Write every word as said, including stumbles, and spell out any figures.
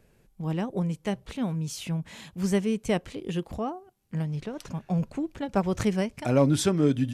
Voilà, on est appelé en mission. Vous avez été appelé, je crois, l'un et l'autre, en couple, par votre évêque. Alors nous sommes du,